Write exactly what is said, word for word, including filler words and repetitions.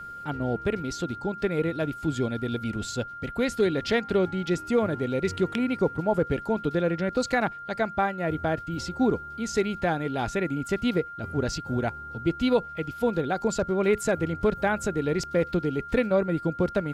hanno permesso di contenere la diffusione del virus. Per questo il Centro di Gestione del Rischio Clinico promuove per conto della Regione Toscana la campagna Riparti Sicuro, inserita nella serie di iniziative La Cura Sicura. Obiettivo è diffondere la consapevolezza dell'importanza del rispetto delle tre norme di comportamento